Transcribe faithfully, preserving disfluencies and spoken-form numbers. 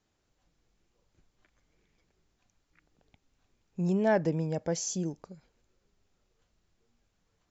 не надо меня посилка